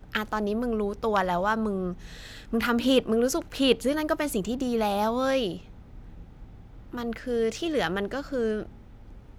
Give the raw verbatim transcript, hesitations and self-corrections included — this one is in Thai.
อ่ะตอนนี้มึงรู้ตัวแล้วว่ามึงมึงทำผิดมึงรู้สึกผิดซึ่งนั่นก็เป็นสิ่งที่ดีแล้วเว้ยมันคือที่เหลือมันก็คือ